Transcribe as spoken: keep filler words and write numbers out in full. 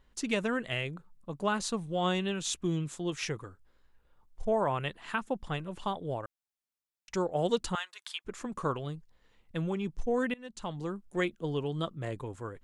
Together an egg, a glass of wine, and a spoonful of sugar. Pour on it half a pint of hot water. Stir all the time to keep it from curdling, and when you pour it in a tumbler, grate a little nutmeg over it.